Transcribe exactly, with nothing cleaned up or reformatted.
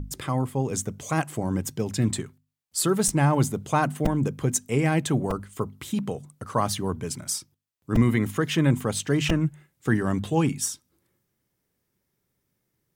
as powerful as the platform it's built into. ServiceNow is the platform that puts A I to work for people across your business, removing friction and frustration for your employees.